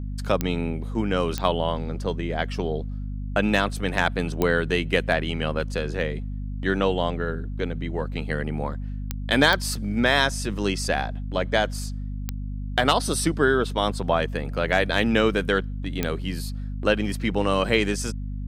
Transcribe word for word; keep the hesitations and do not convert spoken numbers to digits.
It's coming who knows how long until the actual announcement happens where they get that email that says, hey, you're no longer going to be working here anymore. And that's massively sad. Like, that's, and also super irresponsible, I think. Like, I I know that they're, you know, he's letting these people know, hey, this is